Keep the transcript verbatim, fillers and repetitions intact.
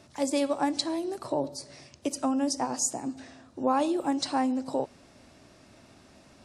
As they were untying the colt, its owners asked them, "Why are you untying the colt?"